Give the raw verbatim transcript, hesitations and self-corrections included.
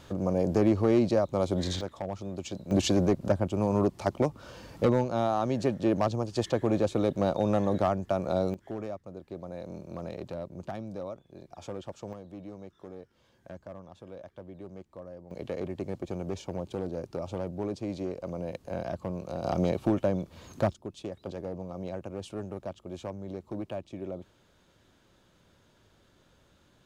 মানে দেরি হয়েই যায়, আপনারা আসলে জিনিসটা ক্ষমা সুন্দর দৃষ্টিতে দেখার জন্য অনুরোধ থাকলো। এবং আমি যে মাঝে মাঝে চেষ্টা করি যে আসলে অন্যান্য গান টান করে আপনাদেরকে মানে মানে এটা টাইম দেওয়ার, আসলে সবসময় ভিডিও মেক করে, কারণ আসলে একটা ভিডিও মেক করা এবং এটা এডিটিংয়ের পেছনে বেশ সময় চলে যায়। তো আসলে আমি বলেছি যে মানে এখন আমি ফুল টাইম কাজ করছি একটা জায়গায় এবং আমি একটা রেস্টুরেন্টেও কাজ করছি, সব মিলিয়ে খুবই টাইট শিডিউল। আমি